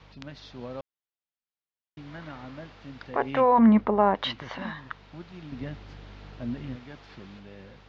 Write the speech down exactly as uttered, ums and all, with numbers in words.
تمشي ورا ما انا عملت انت ايه؟ потом не плачется. ودي اللي جت هنلاقيها جت في